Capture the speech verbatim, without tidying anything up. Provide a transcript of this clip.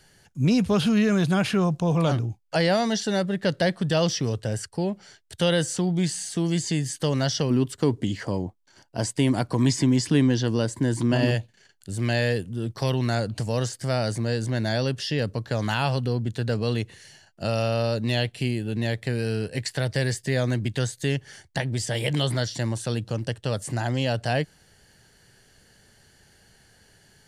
My posudzujeme z našeho pohľadu. A ja mám ešte napríklad takú ďalšiu otázku, ktorá súvis, súvisí s tou našou ľudskou pýchou a s tým, ako my si myslíme, že vlastne sme, sme koruna tvorstva a sme, sme najlepší a pokiaľ náhodou by teda boli uh, nejaký, nejaké extraterestriálne bytosti, tak by sa jednoznačne museli kontaktovať s nami a tak.